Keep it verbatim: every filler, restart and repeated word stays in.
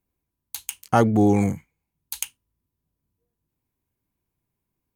agbòòrùn